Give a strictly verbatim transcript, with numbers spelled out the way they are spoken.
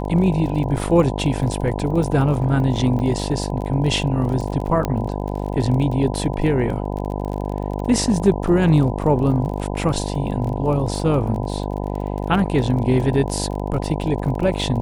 immediately before the Chief Inspector was that of managing the Assistant Commissioner of his department, his immediate superior. This is the perennial problem of trusty and loyal servants. Anarchism gave it its particular complexion